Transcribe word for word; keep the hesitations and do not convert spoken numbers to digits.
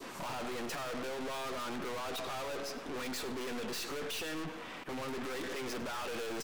I'll have the entire build log on Garage Pilots. Links will be in the description. And one of the great things about it is